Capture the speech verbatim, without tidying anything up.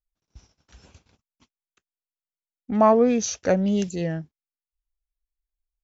малыш комедия